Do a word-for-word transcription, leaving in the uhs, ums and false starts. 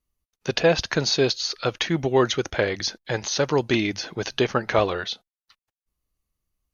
The test consists of two boards with pegs and several beads with different colors.